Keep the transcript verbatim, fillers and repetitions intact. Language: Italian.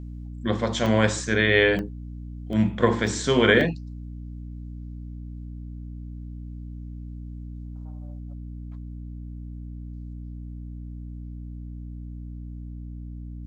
Lo facciamo essere un professore?